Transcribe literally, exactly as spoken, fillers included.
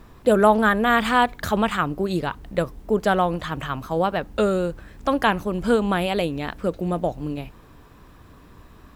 เดี๋ยวลองงานหน้าถ้าเขามาถามกูอีกอ่ะเดี๋ยวกูจะลองถามถามเขาว่าแบบเออต้องการคนเพิ่มไหมอะไรอย่างเงี้ยเผื่อกูมาบอกมึงไง